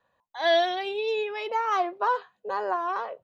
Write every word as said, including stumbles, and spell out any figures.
เอ๊ย ไม่ได้เปล่า น่ารัก